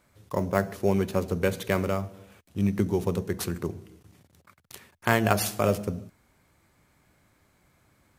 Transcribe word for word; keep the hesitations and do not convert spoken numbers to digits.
compact phone which has the best camera, you need to go for the Pixel two. And as far as the